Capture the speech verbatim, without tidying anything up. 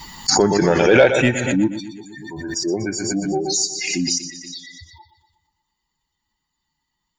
konnte man relativ gut die Position des U-Boots schließen.